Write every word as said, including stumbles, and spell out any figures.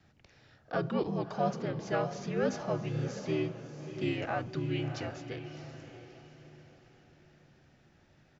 A group who calls themselves Serious Hobbyists say they are doing just that.